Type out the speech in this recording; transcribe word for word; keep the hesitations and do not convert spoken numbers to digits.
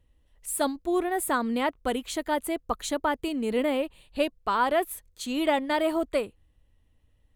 संपूर्ण सामन्यात परीक्षकाचे पक्षपाती निर्णय हे पारच चीड आणणारे होते.